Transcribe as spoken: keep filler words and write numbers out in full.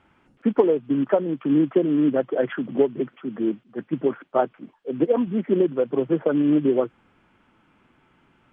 People have been coming to me telling me that I should go back to the, the People's Party. The M D C led by Professor Mngube was